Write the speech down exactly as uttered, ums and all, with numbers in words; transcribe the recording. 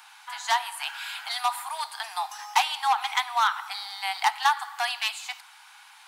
الجاهزة المفروض انه اي نوع من انواع الاكلات الطيبة